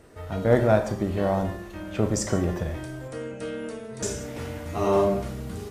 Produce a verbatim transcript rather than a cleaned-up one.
I'm very glad to be here on Showbiz Korea today. Um,